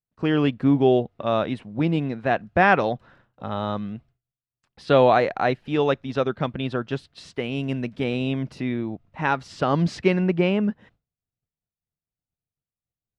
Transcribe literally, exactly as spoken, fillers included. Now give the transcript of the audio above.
clearly Google uh, is winning that battle. Um, so I, I feel like these other companies are just staying in the game to have some skin in the game.